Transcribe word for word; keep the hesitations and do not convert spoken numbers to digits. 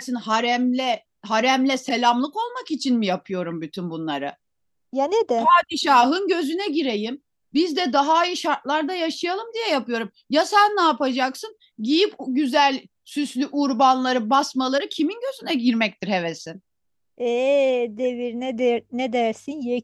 haremle haremle selamlık olmak için mi yapıyorum bütün bunları? Ya ne de? Padişahın gözüne gireyim. Biz de daha iyi şartlarda yaşayalım diye yapıyorum. Ya sen ne yapacaksın? Giyip güzel süslü urbanları, basmaları kimin gözüne girmektir hevesin? Eee devir ne der, ne dersin? Ye